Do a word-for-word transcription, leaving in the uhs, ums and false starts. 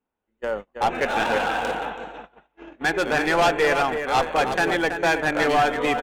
आपके मैं तो धन्यवाद दे रहा हूँ, आपको अच्छा नहीं लगता है धन्यवाद भी